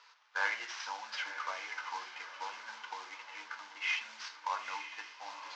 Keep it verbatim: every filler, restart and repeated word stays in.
Various zones required for deployment or victory conditions are noted on the